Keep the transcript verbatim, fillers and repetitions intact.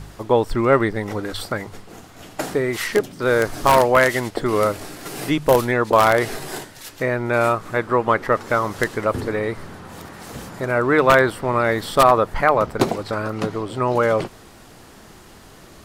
I'll go through everything with this thing. They shipped the Power Wagon to a depot nearby, and uh, I drove my truck down and picked it up today. And I realized when I saw the pallet that it was on that there was no way I was